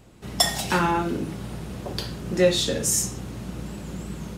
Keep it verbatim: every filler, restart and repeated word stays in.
um, dishes.